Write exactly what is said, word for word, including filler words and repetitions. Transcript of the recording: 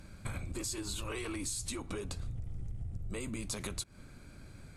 This is really stupid. Maybe take a